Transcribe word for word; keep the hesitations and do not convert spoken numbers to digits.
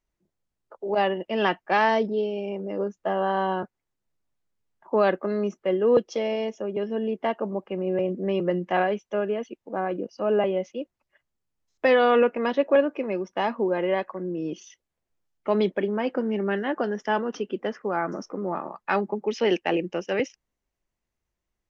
jugar en la calle, me gustaba jugar con mis peluches o yo solita como que me, inven- me inventaba historias y jugaba yo sola y así. Pero lo que más recuerdo que me gustaba jugar era con mis, con mi prima y con mi hermana. Cuando estábamos chiquitas jugábamos como a, a un concurso del talento, ¿sabes?